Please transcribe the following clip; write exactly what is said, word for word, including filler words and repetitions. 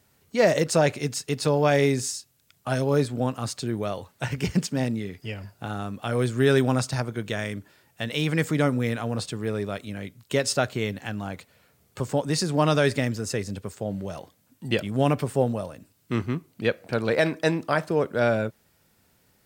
Yeah, it's like it's it's always I always want us to do well against Man U. Yeah. Um, I always really want us to have a good game. And even if we don't win, I want us to really like, you know, get stuck in and like perform. This is one of those games of the season to perform well. Yeah. You want to perform well in. Mm-hmm. Yep, totally. And and I thought uh,